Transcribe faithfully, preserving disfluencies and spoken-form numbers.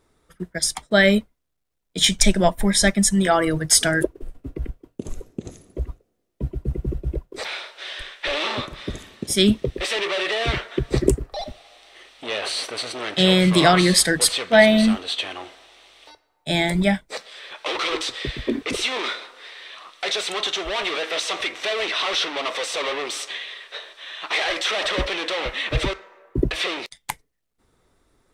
If we press play, it should take about four seconds and the audio would start. See? Is anybody there? Yes, this is Nigel. And the audio starts playing. And yeah. Oh good, it's you. I just wanted to warn you that there's something very harsh in one of our solar rooms. I, I tried to open the door and for thing.